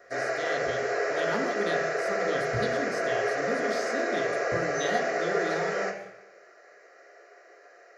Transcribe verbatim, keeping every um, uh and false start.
dead, but man, I'm looking at some of those pitching stats, and those are sick. Burnett, Liriano.